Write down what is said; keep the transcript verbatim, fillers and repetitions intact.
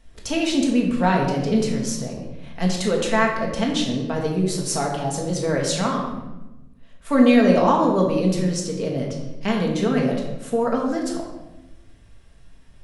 Temptation to be bright and interesting, and to attract attention by the use of sarcasm is very strong, for nearly all will be interested in it and enjoy it for a little.